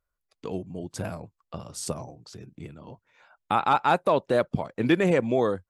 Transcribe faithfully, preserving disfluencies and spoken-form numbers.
the old Motown uh, songs, and you know, I, I I thought that part, and then they had more